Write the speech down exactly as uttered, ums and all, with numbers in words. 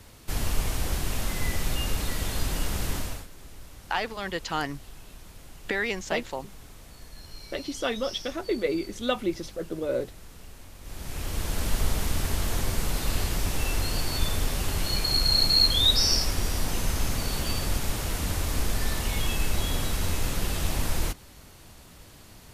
I've learned a ton. Very insightful. Thank you so much for having me. It's lovely to spread the word.